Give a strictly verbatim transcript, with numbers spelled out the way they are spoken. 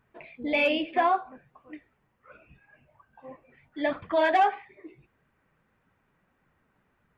le hizo los coros